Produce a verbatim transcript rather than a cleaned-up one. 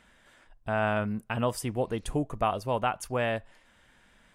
Um, and obviously what they talk about as well, that's where